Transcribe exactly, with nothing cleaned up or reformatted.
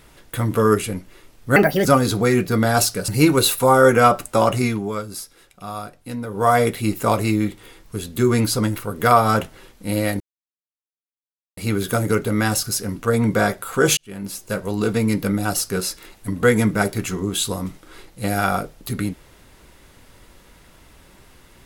conversion. Remember, he was on his way to Damascus. He was fired up, thought he was uh, in the right. He thought he was doing something for God, and he was going to go to Damascus and bring back Christians that were living in Damascus and bring them back to Jerusalem uh, to be